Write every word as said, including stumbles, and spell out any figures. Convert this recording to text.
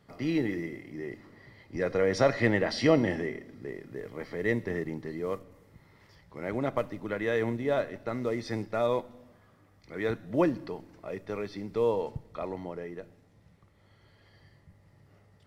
Y de, y, de, y de atravesar generaciones de, de, de referentes del interior, con algunas particularidades. Un día, estando ahí sentado, había vuelto a este recinto Carlos Moreira,